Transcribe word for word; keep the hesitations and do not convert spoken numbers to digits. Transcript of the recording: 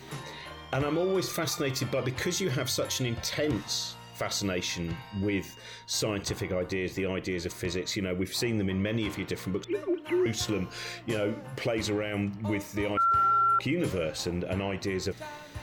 And I'm always fascinated by, because you have such an intense fascination with scientific ideas, the ideas of physics. You know, we've seen them in many of your different books. Jerusalem, you know, plays around with the universe and, and ideas of